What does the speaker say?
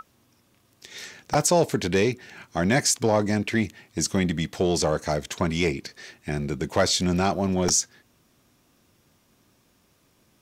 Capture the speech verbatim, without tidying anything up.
That's all for today. Our next blog entry is going to be Polls Archive twenty-eight, and the question in that one was,